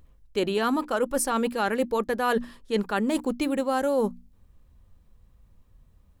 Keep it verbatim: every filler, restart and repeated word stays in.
தெரியாம கருப்பசாமிக்கு அரளி போட்டதால் என் கண்ணை குத்தி விடுவாரோ?